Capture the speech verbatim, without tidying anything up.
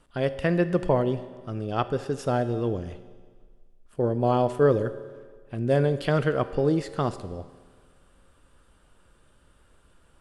I attended the party on the opposite side of the way, for a mile further, and then encountered a police constable.